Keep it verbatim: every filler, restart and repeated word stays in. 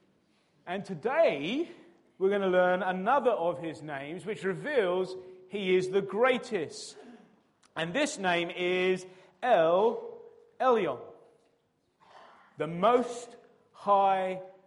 And today, we're going to learn another of his names, which reveals he is the greatest. And this name is El Elyon, the Most High